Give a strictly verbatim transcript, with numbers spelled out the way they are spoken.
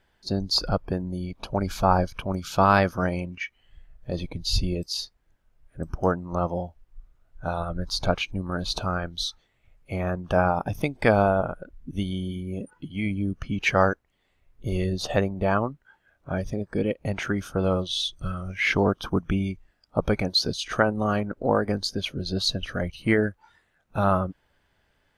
Since up in the twenty-five twenty-five range, as you can see, it's an important level. Um, it's touched numerous times, and uh, I think uh, the U U P chart is heading down. I think a good entry for those uh, shorts would be up against this trend line or against this resistance right here. Um,